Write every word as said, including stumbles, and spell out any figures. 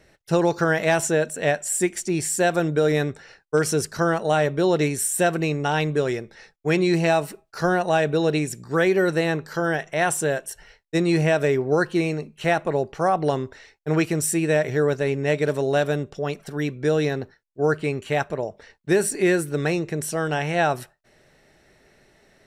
Total current assets at sixty-seven billion dollars versus current liabilities seventy-nine billion dollars. When you have current liabilities greater than current assets, then you have a working capital problem, and we can see that here with a negative eleven point three billion dollars working capital. This is the main concern I have